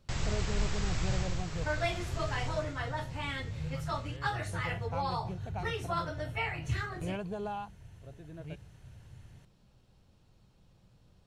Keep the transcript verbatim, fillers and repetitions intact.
Her latest book I hold in my left hand. It's called The Other Side of the Wall. Please welcome the very talented.